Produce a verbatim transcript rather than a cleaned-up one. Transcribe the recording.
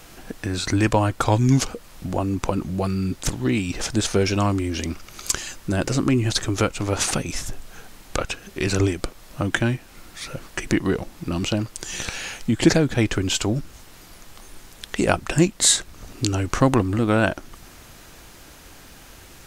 is libiconv one point one three for this version I'm using. Now it doesn't mean you have to convert to the faith, but it is a lib, okay? So keep it real, you know what I'm saying? You click OK to install. It updates, no problem, look at that.